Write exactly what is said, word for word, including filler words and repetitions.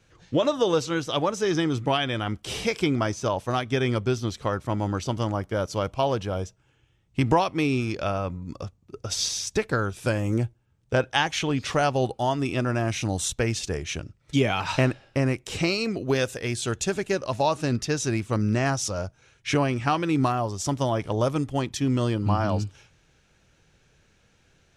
One of the listeners, I want to say his name is Brian, and I'm kicking myself for not getting a business card from him or something like that, so I apologize. He brought me um, a, a sticker thing that actually traveled on the International Space Station. Yeah. And and it came with a certificate of authenticity from NASA showing how many miles. It's something like eleven point two million miles. Mm-hmm.